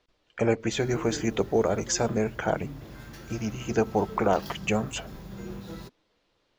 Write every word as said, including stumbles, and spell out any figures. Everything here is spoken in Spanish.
El episodio fue escrito por Alexander Kane y dirigido por Clark Johnson.